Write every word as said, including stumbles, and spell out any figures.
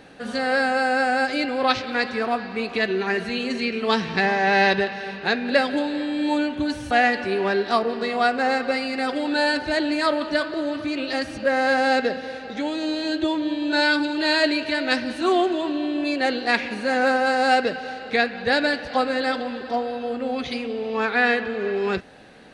خزائن رحمة ربك العزيز الوهاب أم لهم ملك السماوات والأرض وما بينهما فليرتقوا في الأسباب جند ما هنالك مهزوم من الأحزاب كذبت قبلهم قوم نوح وعاد